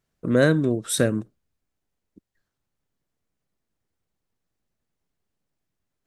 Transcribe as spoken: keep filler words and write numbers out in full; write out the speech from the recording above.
تمام وسام.